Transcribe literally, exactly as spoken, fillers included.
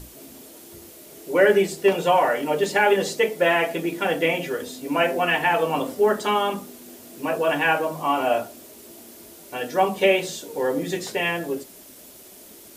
where these things are. You know, just having a stick bag can be kind of dangerous. You might want to have them on a floor tom. You might want to have them on a, on a drum case or a music stand with